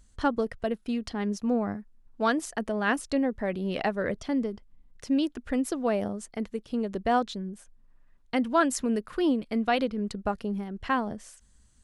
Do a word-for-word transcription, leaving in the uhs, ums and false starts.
public but a few times more, once at the last dinner party he ever attended, to meet the Prince of Wales and the King of the Belgians, and once when the Queen invited him to Buckingham Palace.